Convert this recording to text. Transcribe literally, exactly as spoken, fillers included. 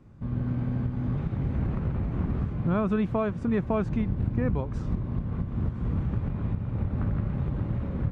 No, it's only five. It's only a five-speed gearbox.